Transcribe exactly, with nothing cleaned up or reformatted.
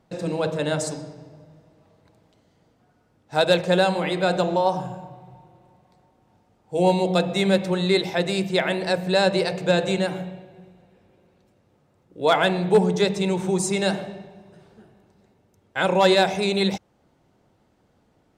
وتناسب. هذا الكلام عباد الله هو مقدمة للحديث عن أفلاذ أكبادنا وعن بهجة نفوسنا، عن رياحين الحياة